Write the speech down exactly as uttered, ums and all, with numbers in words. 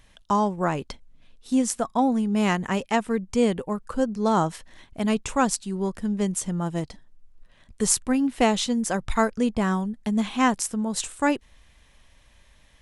All right. He is the only man I ever did or could love, and I trust you will convince him of it. The spring fashions are partly down, and the hats the most fright.